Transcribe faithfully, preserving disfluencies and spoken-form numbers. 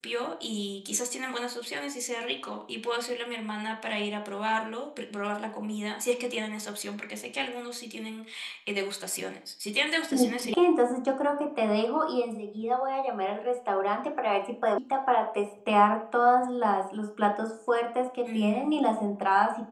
y quizás tienen buenas opciones y sea rico. Y puedo decirle a mi hermana para ir a probarlo, pr- probar la comida, si es que tienen esa opción, porque sé que algunos sí tienen eh, degustaciones. Si tienen degustaciones, sería... Entonces yo creo que te dejo y enseguida voy a llamar al restaurante para ver si puedo para testear todas las los platos fuertes que tienen Ujú. y las entradas y